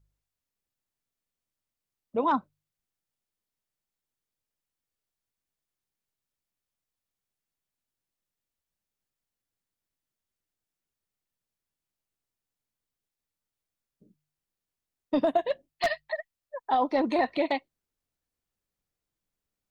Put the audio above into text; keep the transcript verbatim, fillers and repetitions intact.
Đúng không? Ờ, ok ok ok.